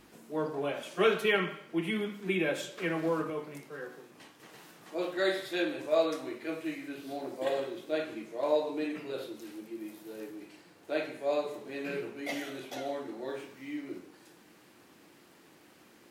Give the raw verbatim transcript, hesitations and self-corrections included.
we're blessed. Brother Tim, would you lead us in a word of opening prayer, please? Well, gracious Heavenly Father, we come to you this morning, Father, just thank you for all the many blessings that we give you today. We thank you, Father, for being able to be here this morning to worship you and